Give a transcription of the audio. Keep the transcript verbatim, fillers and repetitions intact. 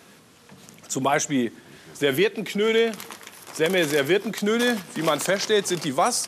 Zum Beispiel Serviettenknödel, Semmel-Serviettenknödel. Wie man feststellt, sind die was?